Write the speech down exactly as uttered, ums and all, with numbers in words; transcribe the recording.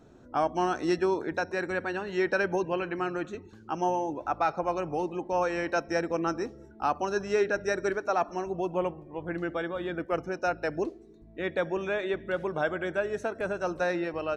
आप ये जो इटा तैयारी करने चाहूँ ये बहुत भल डिमांड रही आम आखपाखे बहुत लोग ये तैयारी करना आपड़ जब ये तैयारी करेंगे तो आपको बहुत भल प्रॉफिट मिल पार। ये देख पारे तार टेबुल ये टेबुल रे ये टेबुल वाइब्रेट होता है। ये सर कैसे चलता है ये वाला